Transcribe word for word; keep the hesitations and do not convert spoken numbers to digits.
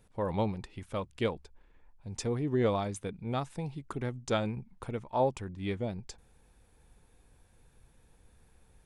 For a moment he felt guilt, until he realized that nothing he could have done could have altered the event.